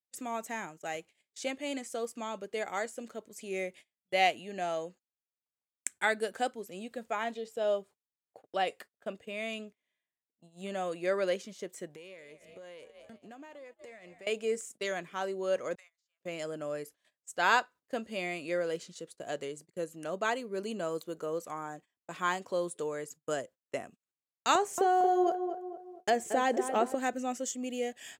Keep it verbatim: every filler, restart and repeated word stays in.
small towns. Like, Champaign is so small, but there are some couples here that, you know, are good couples, and you can find yourself like comparing, you know, your relationship to theirs. But no matter if they're in Vegas, they're in Hollywood, or they're in Champaign, Illinois, stop comparing your relationships to others, because nobody really knows what goes on behind closed doors but them. Also, aside, this also happens on social media,